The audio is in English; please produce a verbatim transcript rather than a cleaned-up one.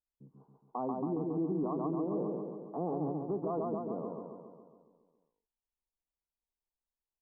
Idea City on the air and The Garden Show.